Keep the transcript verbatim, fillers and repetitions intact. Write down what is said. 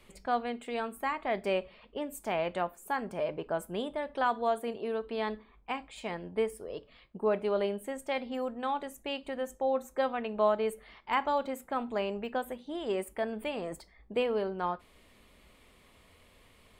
Coventry on Saturday instead of Sunday because neither club was in European action this week. Guardiola insisted he would not speak to the sports governing bodies about his complaint because he is convinced they will not